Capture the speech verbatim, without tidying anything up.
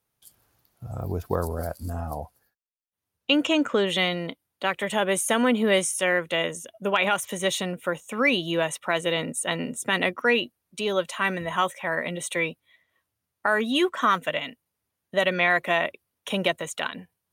uh, with where we're at now. In conclusion, Doctor Tubb is someone who has served as the White House physician for three U S presidents and spent a great deal of time in the healthcare industry. Are you confident that America can get this done?